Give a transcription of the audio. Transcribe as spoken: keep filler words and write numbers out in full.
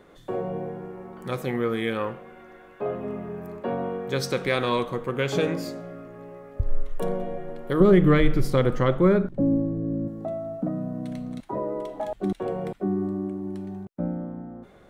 Nothing really, you know. Just the piano chord progressions. They're really great to start a track with.